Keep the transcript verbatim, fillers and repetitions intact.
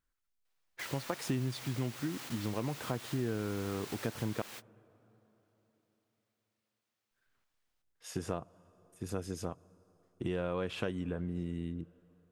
Je pense pas que c'est une excuse non plus. Ils ont vraiment craqué euh, au quatrième quart. C'est ça, c'est ça, c'est ça. Et euh, ouais, Shai, il a mis.